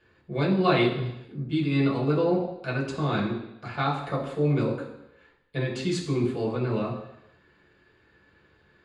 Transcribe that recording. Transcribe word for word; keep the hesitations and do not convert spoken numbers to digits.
When light, beat in a little at a time, a half cupful milk and a teaspoonful vanilla.